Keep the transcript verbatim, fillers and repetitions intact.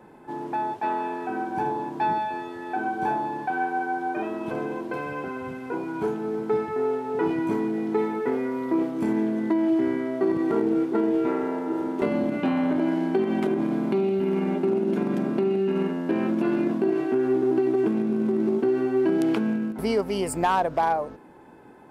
V O V is not about